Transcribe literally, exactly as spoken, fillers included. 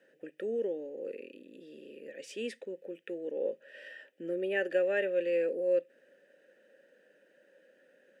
культуру и российскую культуру, но меня отговаривали от